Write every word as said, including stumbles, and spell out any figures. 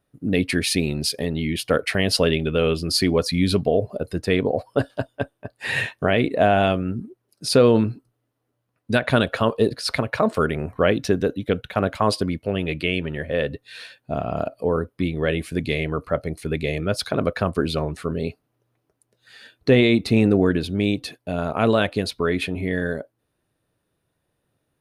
nature scenes and you start translating to those and see what's usable at the table. Right. Um, so that kind of, com- it's kind of comforting, right? To that you could kind of constantly be playing a game in your head, uh, or being ready for the game or prepping for the game. That's kind of a comfort zone for me. Day eighteen, the word is meet. Uh, I lack inspiration here.